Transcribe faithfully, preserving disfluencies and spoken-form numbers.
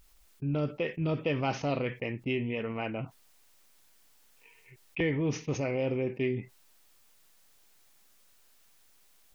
No te, no te vas a arrepentir, mi hermano. Qué gusto saber de ti.